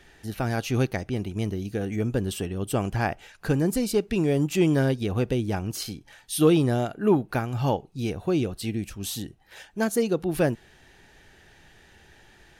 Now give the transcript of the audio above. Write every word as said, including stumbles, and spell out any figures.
放下去会改变里面的一个原本的水流状态，可能这些病原菌呢也会被养起，所以呢入缸后也会有几率出事。那这个部分